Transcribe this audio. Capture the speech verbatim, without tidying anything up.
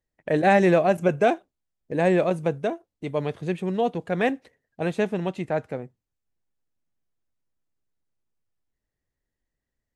الاهلي لو اثبت ده الاهلي لو اثبت ده يبقى ما يتخصمش من نقط. وكمان انا شايف ان الماتش يتعاد كمان.